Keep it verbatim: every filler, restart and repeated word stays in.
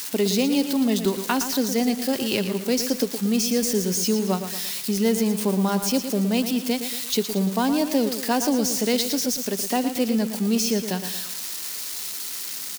Напрежението между AstraZeneca и Европейската комисия се засилва. Излезе информация по медиите, че компанията е отказала среща с представители на комисията.